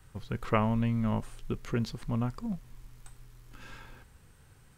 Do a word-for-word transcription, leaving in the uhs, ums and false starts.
of the crowning of the Prince of Monaco.